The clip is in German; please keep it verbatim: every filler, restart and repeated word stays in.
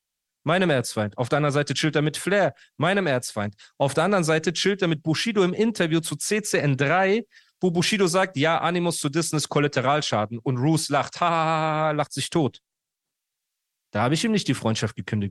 meinem Erzfeind. Auf der anderen Seite chillt er mit Flair, meinem Erzfeind. Auf der anderen Seite chillt er mit Bushido im Interview zu C C N drei, wo Bushido sagt, ja, Animus zu dissen ist Kollateralschaden. Und Roos lacht, hahaha, lacht sich tot. Da habe ich ihm nicht die Freundschaft gekündigt.